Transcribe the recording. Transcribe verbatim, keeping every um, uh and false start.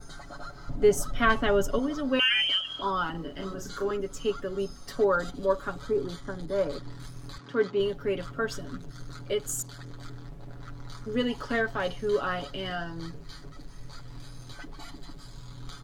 this path I was always aware on and was going to take the leap toward more concretely someday, toward being a creative person. It's really clarified who I am